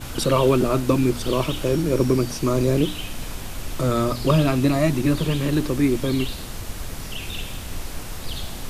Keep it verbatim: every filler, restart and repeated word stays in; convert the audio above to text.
بصراحه هو اللي عاد ضمي بصراحه، فاهم؟ يا رب ما تسمعني يعني. آه واحد عندنا عادي كده طالع محل طبيعي، فاهم؟